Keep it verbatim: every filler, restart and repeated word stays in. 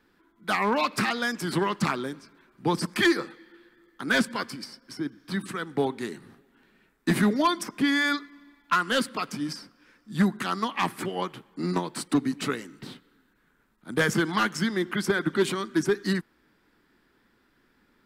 That raw talent is raw talent, but skill and expertise is a different ball game. If you want skill and expertise, you cannot afford not to be trained. And there's a maxim in Christian education. They say, if